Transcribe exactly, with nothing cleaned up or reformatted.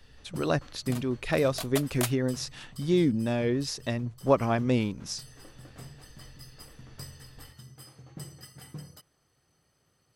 It's relapsed into a chaos of incoherence. You knows and what I means.